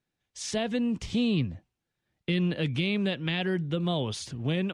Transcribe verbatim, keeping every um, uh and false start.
seventeen in a game that mattered the most. Win